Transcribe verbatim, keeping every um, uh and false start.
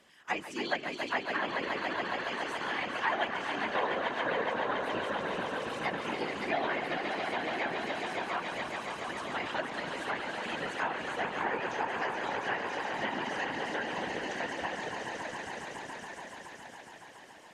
I see like I like I like I like I like the signs. I like to see the goal. My husband is like to leave his house. He's like, are you trespassing all the time? And then he decided to start